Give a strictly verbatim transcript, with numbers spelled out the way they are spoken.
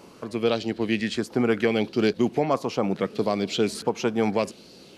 bardzo wyraźnie powiedzieć, jest tym regionem, który był po macoszemu traktowany przez poprzednią władzę.